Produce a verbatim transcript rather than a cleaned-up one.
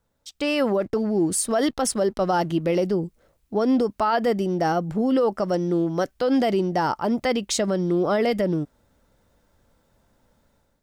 ಅಷ್ಟೇ ವಟುವು ಸ್ವಲ್ಪ ಸ್ವಲ್ಪವಾಗಿ ಬೆಳೆದು ಒಂದು ಪಾದದಿಂದ ಭೂಲೋಕವನ್ನೂ ಮತ್ತೊಂದರಿಂದ ಅಂತರಿಕ್ಷವನ್ನೂ ಅಳೆದನು.